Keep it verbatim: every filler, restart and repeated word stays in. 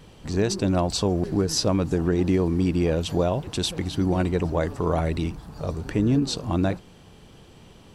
exist, and also with some of the radio media as well, just because we want to get a wide variety of opinions on that.